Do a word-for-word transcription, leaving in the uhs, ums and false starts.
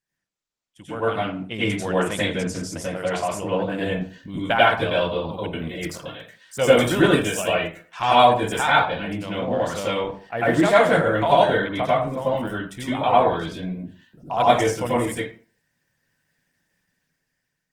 to work on aids toward Saint Vincent's and Saint Clair's Hospital, and then move back to Belleville and open an AIDS clinic. So, so it's really just like, how did this happen? I need to know more. So I reached out to her and called her, and we talked on the phone for two hours in August of twenty sixteen.